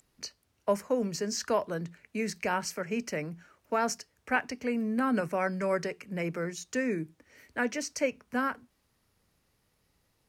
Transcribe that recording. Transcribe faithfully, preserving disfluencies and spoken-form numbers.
of homes in Scotland use gas for heating, whilst practically none of our Nordic neighbours do. Now just take that